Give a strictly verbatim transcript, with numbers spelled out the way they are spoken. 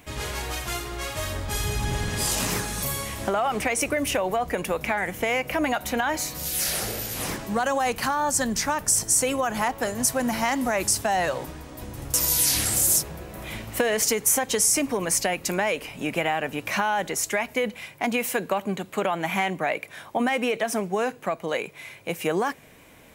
Hello, I'm Tracy Grimshaw. Welcome to A Current Affair. Coming up tonight... runaway cars and trucks. See what happens when the handbrakes fail. First, it's such a simple mistake to make. You get out of your car distracted and you've forgotten to put on the handbrake. Or maybe it doesn't work properly. If you're lucky...